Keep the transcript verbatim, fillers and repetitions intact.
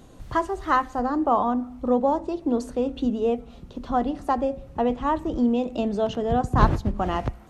پس از حرف زدن با آن، ربات یک نسخه پی دی اف که تاریخ زده و به طرز ایمیل امضا شده را ثبت می‌کند.